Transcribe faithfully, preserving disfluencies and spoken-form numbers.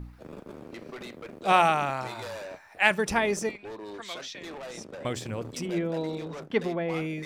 Uh, advertising, promotions, promotional deals, giveaways.